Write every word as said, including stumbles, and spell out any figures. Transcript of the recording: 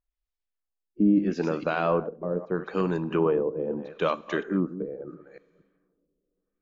He is an avowed Arthur Conan Doyle and Doctor Who fan.